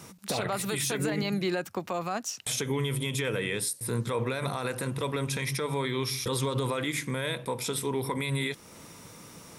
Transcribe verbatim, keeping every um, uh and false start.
Trzeba tak, z wyprzedzeniem bilet kupować. Szczególnie w niedzielę jest ten problem, ale ten problem częściowo już rozładowaliśmy poprzez uruchomienie